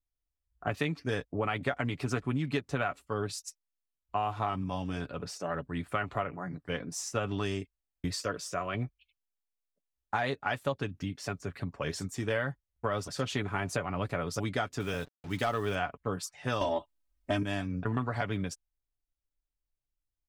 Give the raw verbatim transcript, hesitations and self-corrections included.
I think that when I got, I mean, cause like when you get to that first aha moment of a startup where you find product market fit and suddenly you start selling, I, I felt a deep sense of complacency there where I was, especially in hindsight, when I look at it, it was like, we got to the, we got over that first hill. And then I remember having this